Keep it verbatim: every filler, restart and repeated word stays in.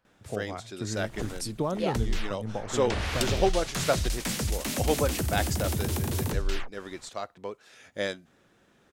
frames to the second. And, yeah. you know, so there's a whole bunch of stuff that hits the floor, a whole bunch of back stuff that, that never never gets talked about, and